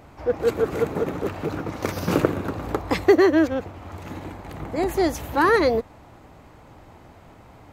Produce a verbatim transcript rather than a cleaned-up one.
This is fun.